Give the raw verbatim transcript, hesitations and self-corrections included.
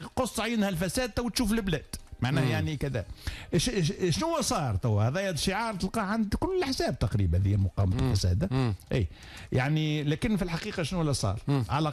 قص عينها الفساد تو تشوف البلاد معناها يعني كذا. شنو صار تو هذا شعار تلقاه عند كل الاحزاب تقريبا هذه مقاومه الفساد اي يعني، لكن في الحقيقه شنو اللي صار؟ على